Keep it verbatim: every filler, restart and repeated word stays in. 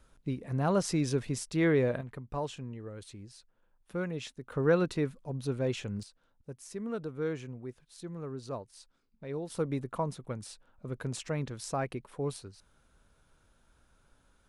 The analyses of hysteria and compulsion neuroses furnish the correlative observations that similar diversion with similar results may also be the consequence of a constraint of psychic forces.